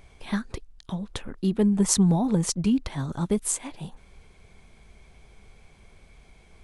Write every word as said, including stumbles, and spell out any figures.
can't alter even the smallest detail of its setting.